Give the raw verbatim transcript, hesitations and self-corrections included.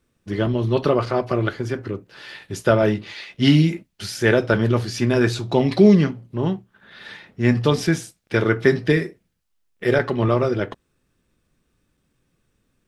digamos, no trabajaba para la agencia, pero estaba ahí. Y pues era también la oficina de su concuño, ¿no? Y entonces, de repente, era como la hora de la